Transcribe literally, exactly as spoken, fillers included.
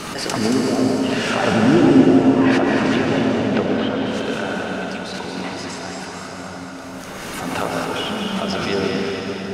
Fantastisch. Also wir